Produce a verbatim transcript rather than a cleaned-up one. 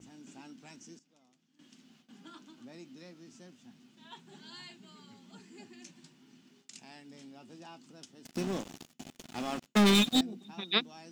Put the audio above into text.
in San Francisco. Very great reception. And in Rath Yatra festival, about ten thousand boys